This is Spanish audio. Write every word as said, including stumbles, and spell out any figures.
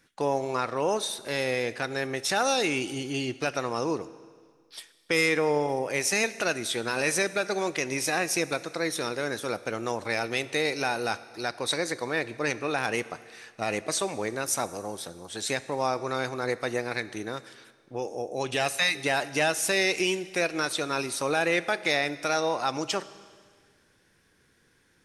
con arroz, eh, carne mechada y, y- y plátano maduro. Pero ese es el tradicional, ese es el plato como quien dice, ay, sí, el plato tradicional de Venezuela, pero no, realmente la- la- las cosas que se comen aquí, por ejemplo, las arepas, las arepas son buenas, sabrosas. No sé si has probado alguna vez una arepa allá en Argentina o, o- o ya se, ya, ya se internacionalizó la arepa que ha entrado a muchos.